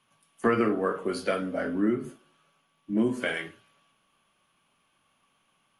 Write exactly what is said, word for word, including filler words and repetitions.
Further work was done by Ruth Moufang.